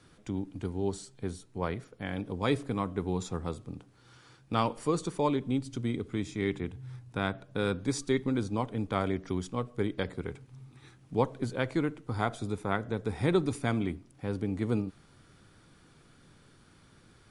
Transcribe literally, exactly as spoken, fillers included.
to divorce his wife, and a wife cannot divorce her husband. Now, first of all, it needs to be appreciated that uh, this statement is not entirely true. It's not very accurate. What is accurate, perhaps, is the fact that the head of the family has been given